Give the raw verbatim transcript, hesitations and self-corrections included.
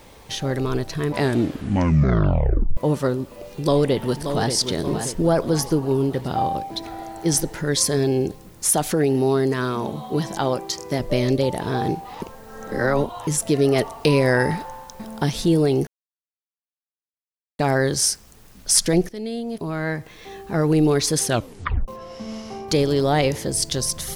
Short amount of time and overloaded with Loaded questions. With questions. What was the wound about? Is the person suffering more now without that Band-Aid on? Or is giving it air, a healing? Scars strengthening, or are we more susceptible? Daily life is just